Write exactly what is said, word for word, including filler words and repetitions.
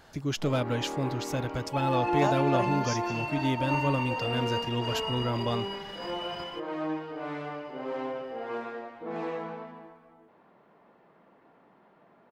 Tikus továbbra is fontos szerepet vállal például a hungarikumok ügyében, valamint a Nemzeti Lovas Programban.